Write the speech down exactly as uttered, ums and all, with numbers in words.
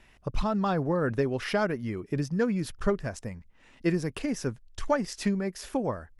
Upon my word, they will shout at you. It is no use protesting. It is a case of twice two makes four.